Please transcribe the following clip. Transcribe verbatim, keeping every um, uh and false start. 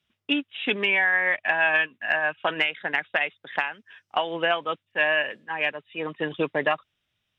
ietsje meer uh, uh, van negen naar vijf te gaan. Alhoewel dat, uh, nou ja, dat vierentwintig uur per dag